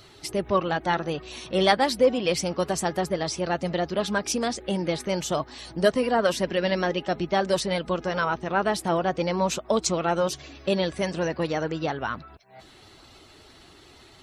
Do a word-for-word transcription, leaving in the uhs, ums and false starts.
Este por la tarde. Heladas débiles en cotas altas de la sierra, temperaturas máximas en descenso. doce grados se prevén en Madrid capital, dos en el puerto de Navacerrada. Hasta ahora tenemos ocho grados en el centro de Collado Villalba.